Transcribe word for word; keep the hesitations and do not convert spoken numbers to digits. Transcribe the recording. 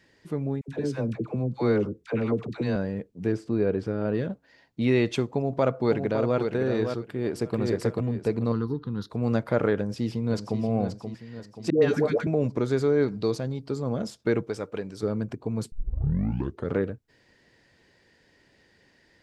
Fue muy interesante como poder tener la oportunidad de, de estudiar esa área y de hecho como para poder graduarte de eso que se conoce acá como un tecnólogo, que no es como una carrera en sí, sino es como, sí, haz de cuenta como un proceso de dos añitos nomás, pero pues aprendes obviamente cómo es la carrera.